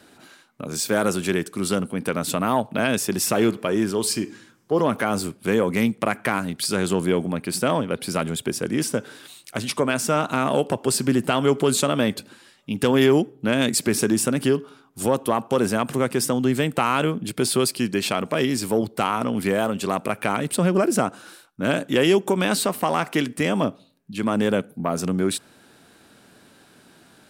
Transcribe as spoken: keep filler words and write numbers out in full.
nas esferas do direito cruzando com o internacional, né? Se ele saiu do país ou se, por um acaso, veio alguém para cá e precisa resolver alguma questão e vai precisar de um especialista, a gente começa a opa, possibilitar o meu posicionamento. Então eu, né, especialista naquilo, vou atuar, por exemplo, com a questão do inventário de pessoas que deixaram o país e voltaram, vieram de lá para cá e precisam regularizar, né? E aí eu começo a falar aquele tema de maneira, com base no meu